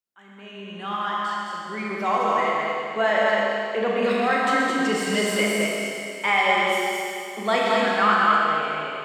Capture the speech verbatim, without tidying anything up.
I may not agree with all of it, but it'll be hard to, to dismiss it as likely or not likely.